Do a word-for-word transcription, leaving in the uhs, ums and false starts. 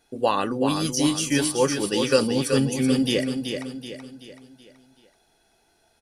瓦卢伊基区所属的一个农村居民点。